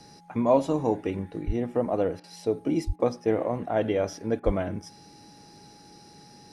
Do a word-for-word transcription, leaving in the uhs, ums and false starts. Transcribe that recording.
I'm also hoping to hear from others, so please post your own ideas in the comments.